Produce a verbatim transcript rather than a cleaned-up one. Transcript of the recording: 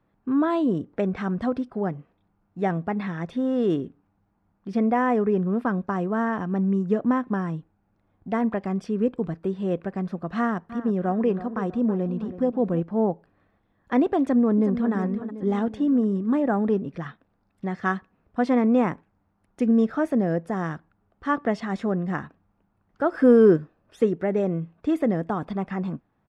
ไม่เป็นธรรมเท่าที่ควรอย่างปัญหาที่ดิฉันได้เรียนคุณผู้ฟังไปว่ามันมีเยอะมากมายด้านประกันชีวิตอุบัติเหตุประกันสุขภาพที่มีร้องเรียนเข้าไปที่มูลนิธิเพื่อผู้บริโภคอันนี้เป็นจำนวนหนึ่งเท่านั้นแล้วที่มีไม่ร้องเรียนอีกล่ะนะคะเพราะฉะนั้นเนี่ยจึงมีข้อเสนอจากภาคประชาชนค่ะก็คือสี่ประเด็นที่เสนอต่อธนาคารแห่ง